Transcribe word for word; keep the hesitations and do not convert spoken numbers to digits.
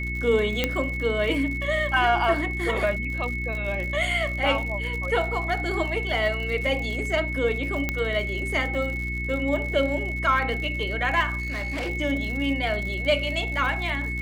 cười nhưng không cười. Ờ, ờ, cười nhưng không cười. Ê, một khúc khúc đó tôi không biết là người ta diễn sao, cười nhưng không cười là diễn sao. Tôi tôi muốn tôi muốn coi được cái kiểu đó đó, mà thấy chưa diễn viên nào diễn ra cái nét đó nha.